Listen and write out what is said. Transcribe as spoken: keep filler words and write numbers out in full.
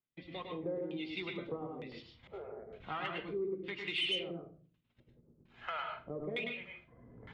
fucking dirty and you see what the problem is. Alright, we can fix this shit up. Okay?